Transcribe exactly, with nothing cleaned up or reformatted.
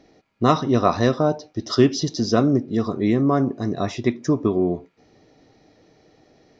Nach ihrer Heirat betrieb sie zusammen mit ihrem Ehemann ein Architekturbüro.